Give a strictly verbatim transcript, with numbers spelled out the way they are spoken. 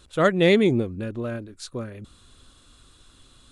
"Start naming them," Ned Land exclaimed.